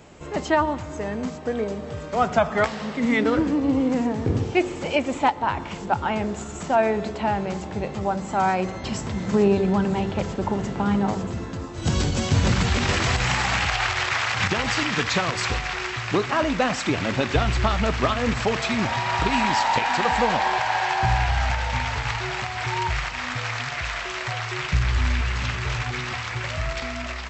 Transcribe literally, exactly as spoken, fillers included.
That's Alison. Brilliant. Go on, tough girl. You can handle it. Yeah. This is a setback, but I am so determined to put it to one side. Just really want to make it to the quarterfinals. Dancing for Charleston. Will Ali Bastian and her dance partner Brian Fortuna please take to the floor?